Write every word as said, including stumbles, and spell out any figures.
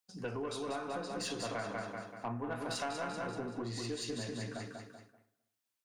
de dues plantes i soterrani, amb una façana de composició simètrica.